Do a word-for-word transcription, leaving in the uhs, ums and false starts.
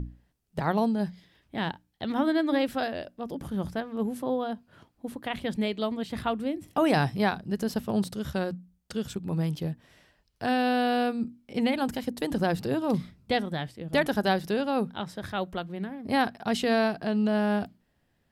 daar landen. Ja, en we hadden net nog even uh, wat opgezocht. Hè? Hoeveel, uh, hoeveel krijg je als Nederlander als je goud wint? Oh ja, ja. Dit is even ons terug, uh, terugzoekmomentje. Um, in Nederland krijg je twintigduizend euro. dertigduizend euro. dertigduizend euro. Als een goudplakwinnaar. Ja, als je een... Uh,